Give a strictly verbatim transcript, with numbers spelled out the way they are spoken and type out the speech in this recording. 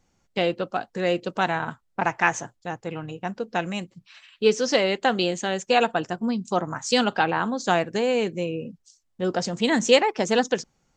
crédito, pa- crédito para, para casa, o sea, te lo niegan totalmente. Y eso se debe también, ¿sabes qué? A la falta como de información, lo que hablábamos, saber de, de, de educación financiera que hace las personas